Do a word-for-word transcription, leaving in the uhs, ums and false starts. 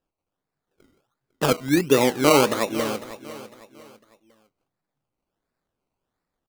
Stuff you don't know about love.